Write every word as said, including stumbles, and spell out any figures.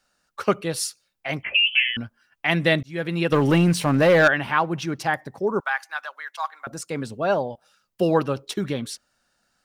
Cookus, and and then do you have any other leans from there? And how would you attack the quarterbacks now that we're talking about this game as well for the two games?